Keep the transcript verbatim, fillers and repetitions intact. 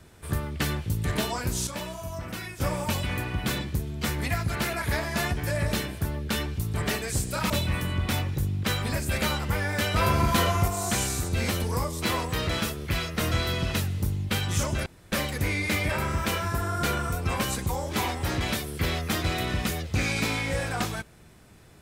Como el sol brilló, mirando entre la gente, también está miles de caramelos y tu rostro. Y yo que te quería, no sé cómo, y era verdad.